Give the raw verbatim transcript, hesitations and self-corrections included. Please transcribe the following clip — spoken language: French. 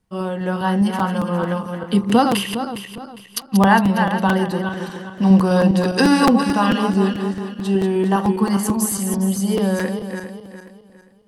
euh, leur année, enfin leur, euh, leur époque. Voilà, mais on peut parler de, donc, euh, de eux, on peut parler de, de la reconnaissance si le musée euh,